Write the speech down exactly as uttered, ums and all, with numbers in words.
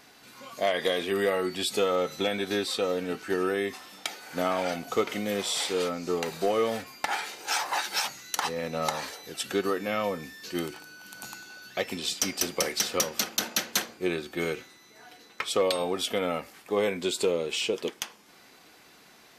Alright guys, here we are. We just uh, blended this uh, into a puree. Now I'm cooking this uh, into a boil. And uh, it's good right now. And dude, I can just eat this by itself. It is good. So uh, we're just going to go ahead and just uh, shut the